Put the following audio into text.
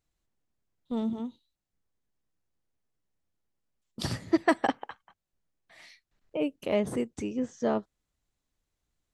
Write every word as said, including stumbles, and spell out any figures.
हम्म हम्म। एक ऐसी चीज जो आप